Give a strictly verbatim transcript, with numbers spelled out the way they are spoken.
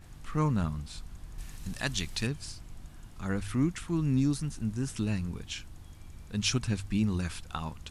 Pronouns and adjectives are a fruitful nuisance in this language and should have been left out.